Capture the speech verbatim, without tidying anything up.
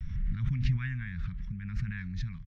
แล้วคุณคิดว่ายังไงครับคุณเป็นนักแสดงไม่ใช่หรอ